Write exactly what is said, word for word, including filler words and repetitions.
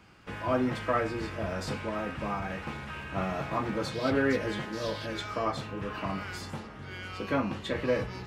Audience prizes uh, supplied by uh, Omnibus Library as well as Crossover Comics. So come, check it out.